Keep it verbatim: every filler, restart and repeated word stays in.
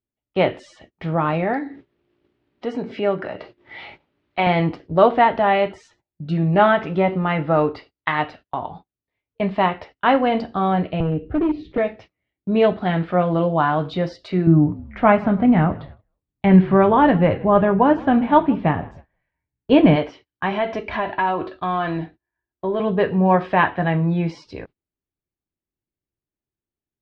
gets drier, doesn't feel good. And low-fat diets do not get my vote at all. In fact, I went on a pretty strict meal plan for a little while just to try something out. And for a lot of it, while there was some healthy fats in it, I had to cut out on a little bit more fat than I'm used to.